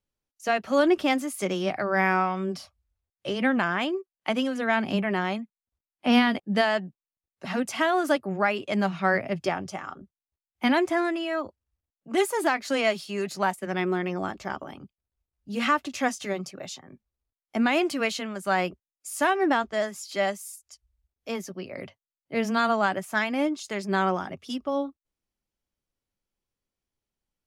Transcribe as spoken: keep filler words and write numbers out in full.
So I pull into Kansas City around eight or nine. I think it was around eight or nine. And the hotel is like right in the heart of downtown. And I'm telling you, this is actually a huge lesson that I'm learning a lot traveling. You have to trust your intuition. And my intuition was like, something about this just is weird. There's not a lot of signage. There's not a lot of people.